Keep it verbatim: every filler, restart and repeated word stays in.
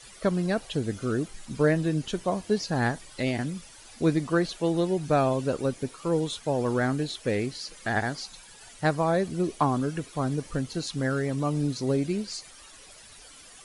Coming up to the group, Brandon took off his hat and, with a graceful little bow that let the curls fall around his face, asked, "Have I the honor to find the Princess Mary among these ladies?"